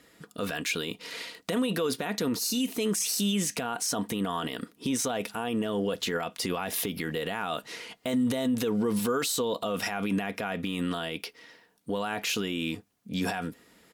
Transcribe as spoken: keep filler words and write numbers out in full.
eventually. Then when he goes back to him, he thinks he's got something on him. He's like, I know what you're up to. I figured it out. And then the reversal of having that guy being like, well, actually, you haven't